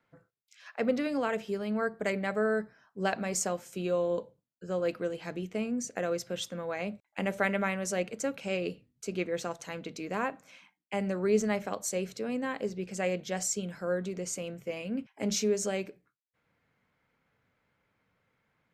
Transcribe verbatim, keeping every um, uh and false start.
I've been doing a lot of healing work, but I never let myself feel the like really heavy things. I'd always push them away. And a friend of mine was like, it's okay to give yourself time to do that. And the reason I felt safe doing that is because I had just seen her do the same thing. And she was like,